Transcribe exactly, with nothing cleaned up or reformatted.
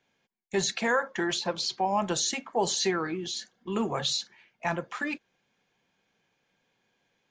His characters have spawned a sequel series, "Lewis", and a prequel.